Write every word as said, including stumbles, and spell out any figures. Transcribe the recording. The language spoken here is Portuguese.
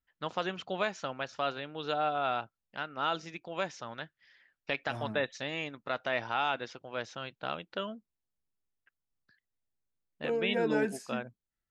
Não fazemos conversão, mas fazemos a análise de conversão, né? O que é que está Aham. acontecendo para estar errado essa conversão e tal. Então, é Ah, e bem louco, análise, cara.